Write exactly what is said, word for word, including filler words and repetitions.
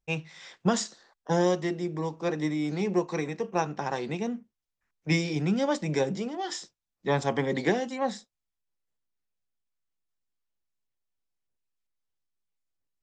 Nih, Mas, eee, jadi broker jadi ini broker ini tuh perantara ini kan di ini nggak Mas, digaji nggak Mas? Jangan sampai nggak digaji Mas.